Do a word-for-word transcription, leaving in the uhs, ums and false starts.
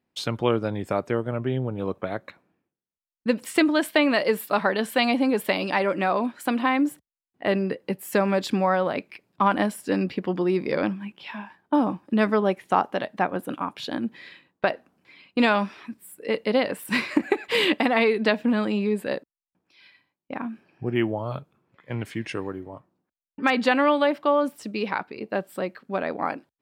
simpler than you thought they were going to be when you look back? The simplest thing that is the hardest thing, I think, is saying, I don't know sometimes. And it's so much more like honest and people believe you. And I'm like, yeah, oh, never like thought that it, that was an option. But, you know, it's, it, it is. And I definitely use it. Yeah. What do you want in the future? What do you want? My general life goal is to be happy. That's like what I want.